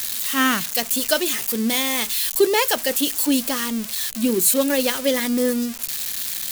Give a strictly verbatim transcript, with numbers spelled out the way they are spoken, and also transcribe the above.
ค่ะกะทิก็ไปหาคุณแม่คุณแม่กับกะทิคุยกันอยู่ช่วงระยะเวลานึง